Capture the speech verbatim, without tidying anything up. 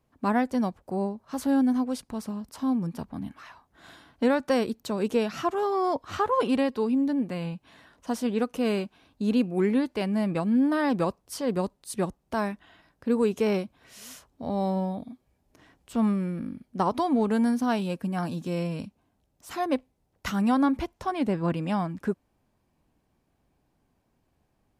말할 땐 없고 하소연은 하고 싶어서 처음 문자 보내놔요. 이럴 때 있죠. 이게 하루 하루 일해도 힘든데 사실 이렇게 일이 몰릴 때는 몇 날, 며칠, 몇, 몇 달 그리고 이게 어, 좀 나도 모르는 사이에 그냥 이게 삶의 당연한 패턴이 돼버리면 그